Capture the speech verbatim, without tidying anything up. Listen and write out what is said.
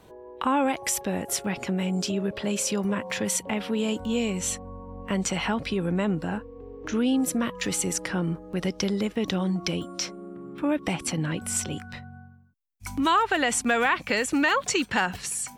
Our experts recommend you replace your mattress every eight years. And to help you remember, Dreams mattresses come with a delivered-on date for a better night's sleep. Marvellous Maracas Melty Puffs.